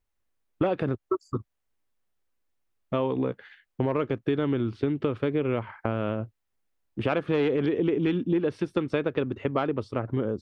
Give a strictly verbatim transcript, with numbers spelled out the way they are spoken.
لا كانت قصه. اه والله. فمره كانت تينا من السنتر فاكر، راح آه، مش عارف هي ليه ليه- ليه- ليه الاسيستنت ساعتها كانت بتحب علي، بس راحت م-